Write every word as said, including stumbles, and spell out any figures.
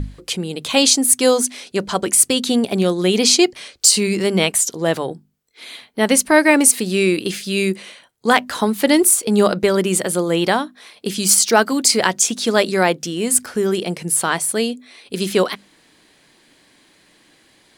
communication skills, your public speaking, and your leadership to the next level. Now, this program is for you if you lack confidence in your abilities as a leader, if you struggle to articulate your ideas clearly and concisely, if you feel